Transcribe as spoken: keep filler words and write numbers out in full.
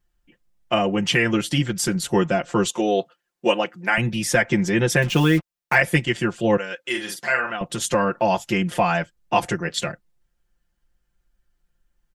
uh, when Chandler Stevenson scored that first goal, what, like ninety seconds in, essentially. I think if you're Florida, it is paramount to start off game five off to a great start.